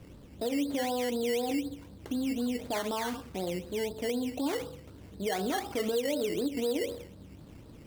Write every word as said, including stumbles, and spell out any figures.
Engineering T V Summer and Future. You are not familiar with this news?